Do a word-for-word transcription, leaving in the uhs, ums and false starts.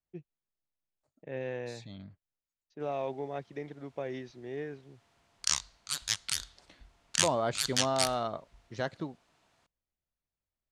É, Sim. sei lá, alguma aqui dentro do país mesmo. Bom, eu acho que uma. Já que tu